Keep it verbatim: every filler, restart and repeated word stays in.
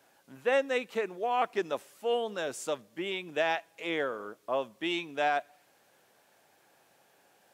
then they can walk in the fullness of being that heir, of being that